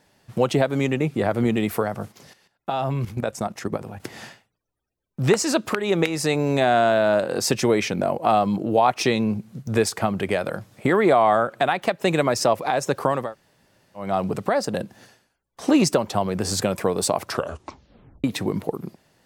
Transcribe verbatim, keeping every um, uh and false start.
Once you have immunity, you have immunity forever. Um, that's not true, by the way. This is a pretty amazing uh, situation, though, um, watching this come together. Here we are, and I kept thinking to myself, as the coronavirus was going on with the president, please don't tell me this is going to throw this off track. Too important.